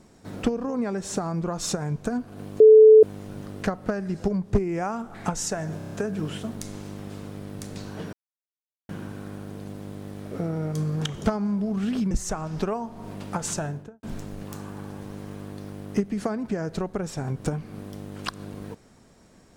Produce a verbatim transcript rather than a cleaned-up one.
Torroni Alessandro, assente. Cappelli Pompea, assente, giusto? Ehm, Tamburrini Alessandro, assente. Epifani Pietro, presente.